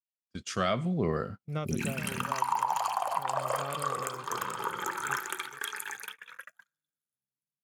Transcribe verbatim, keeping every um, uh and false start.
To travel or not to travel? Um, uh, Nevada or